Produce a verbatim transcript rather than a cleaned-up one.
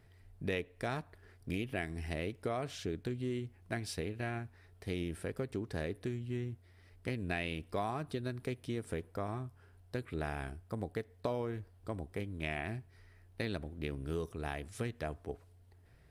Descartes nghĩ rằng hễ có sự tư duy đang xảy ra thì phải có chủ thể tư duy. Cái này có cho nên cái kia phải có, tức là có một cái tôi, có một cái ngã. Đây là một điều ngược lại với đạo Phật.